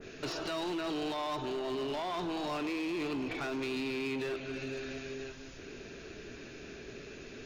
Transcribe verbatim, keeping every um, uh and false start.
استغنى الله والله غني حميد.